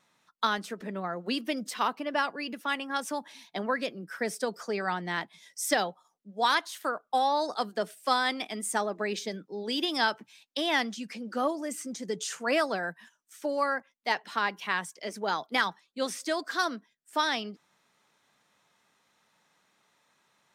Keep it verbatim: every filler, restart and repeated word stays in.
entrepreneur. We've been talking about redefining hustle, and we're getting crystal clear on that. So watch for all of the fun and celebration leading up, and you can go listen to the trailer for that podcast as well. Now, you'll still come find